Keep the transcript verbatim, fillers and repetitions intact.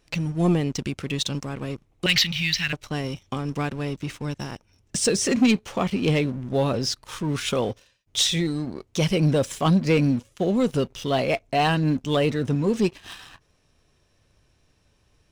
Woman to be produced on Broadway. Langston Hughes had a play on Broadway before that. So Sidney Poitier was crucial to getting the funding for the play and later the movie.